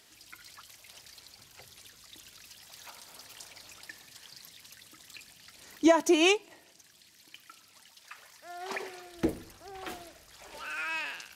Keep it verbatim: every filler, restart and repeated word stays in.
Yati?